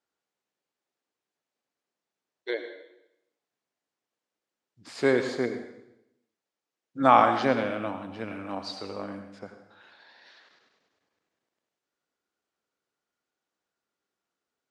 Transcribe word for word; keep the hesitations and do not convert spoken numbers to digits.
Sì, sì, sì. No, in genere no, in genere no, assolutamente.